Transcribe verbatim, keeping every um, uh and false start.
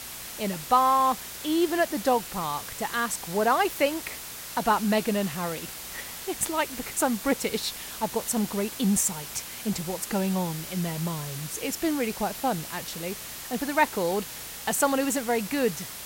in a bar, even at the dog park, to ask what I think about Meghan and Harry. It's like because I'm British, I've got some great insight into what's going on in their minds. It's been really quite fun, actually. And for the record, as someone who isn't very good